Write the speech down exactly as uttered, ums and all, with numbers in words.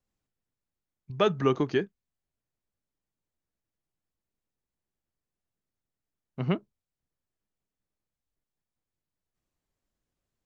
Bad block, ok. Mhm.